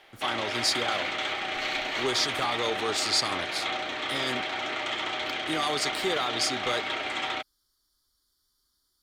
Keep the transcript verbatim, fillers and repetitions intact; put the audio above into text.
Finals in Seattle with Chicago versus the Sonics. And, you know, I was a kid, obviously, but